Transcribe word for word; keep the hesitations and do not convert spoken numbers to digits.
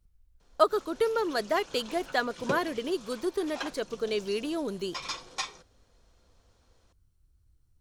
ఒక కుటుంబం వద్ద టిగ్గర్ తమ కుమారుడిని గుద్దుతున్నట్లు చెప్పుకునే వీడియో ఉంది.